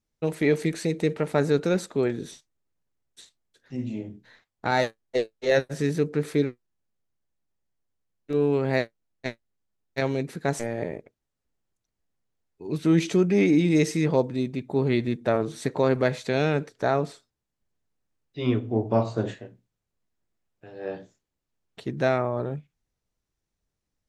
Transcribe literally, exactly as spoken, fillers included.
não fi- eu fico sem tempo pra fazer outras coisas. Entendi. Aí, às vezes eu prefiro re- realmente ficar sem. É, o o estudo e e esse hobby de, de corrida e tal. Você corre bastante e tal. Sim, eu corro bastante, cara. É, Que da hora.